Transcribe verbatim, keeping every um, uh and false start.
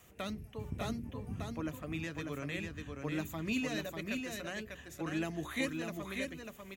tanto, tanto, tanto por las familias de Coronel, por la familia de la familia artesanal, por la mujer de la familia de la familia